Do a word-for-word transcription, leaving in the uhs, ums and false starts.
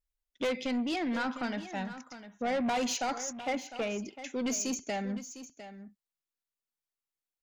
There can be a knock-on effect, whereby shocks cascade through the system.